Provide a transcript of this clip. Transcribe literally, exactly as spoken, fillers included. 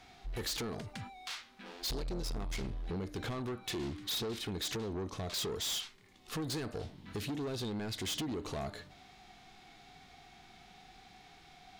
External. Selecting this option will make the Convert two save to an external word clock source. For example, if utilizing a Master Studio clock,